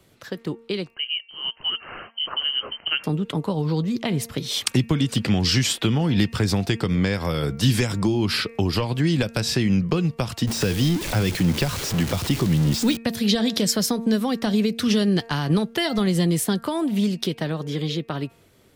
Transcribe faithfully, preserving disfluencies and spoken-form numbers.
tréteaux électriques. Sans doute encore aujourd'hui à l'esprit. Et politiquement, justement, il est présenté comme maire d'hiver gauche aujourd'hui. Il a passé une bonne partie de sa vie avec une carte du Parti communiste. Oui, Patrick Jarry, qui a soixante-neuf ans, est arrivé tout jeune à Nanterre dans les années cinquante, ville qui est alors dirigée par les